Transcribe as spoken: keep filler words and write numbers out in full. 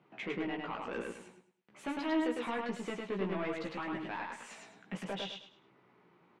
treatment and causes. Sometimes it's hard to sift through the noise to find the facts, especially